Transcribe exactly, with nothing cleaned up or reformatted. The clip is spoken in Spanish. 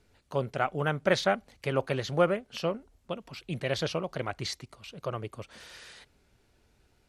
contra una empresa que lo que les mueve son, bueno, pues intereses solo crematísticos, económicos.